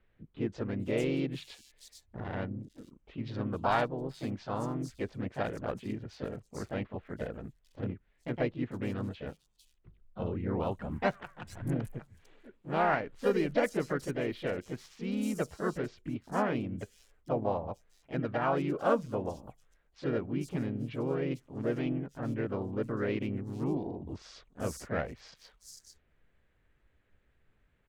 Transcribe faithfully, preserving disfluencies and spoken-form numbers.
gets them engaged, and teaches them the Bible, sings songs, gets them excited about Jesus. So we're thankful for Devin. And, and thank you for being on the show. Oh, you're welcome. All right, so the objective for today's show, to see the purpose behind the law and the value of the law so that we can enjoy living under the liberating rules of Christ.